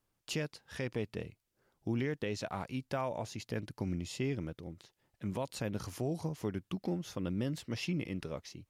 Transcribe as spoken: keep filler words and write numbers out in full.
ChatGPT. Hoe leert deze A I-taalassistent te communiceren met ons? En wat zijn de gevolgen voor de toekomst van de mens-machine-interactie?